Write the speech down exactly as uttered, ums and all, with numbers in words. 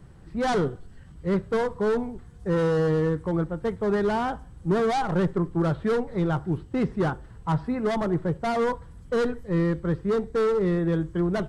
Esto con, eh, con el pretexto de la nueva reestructuración en la justicia. Así lo ha manifestado el eh, presidente eh, del Tribunal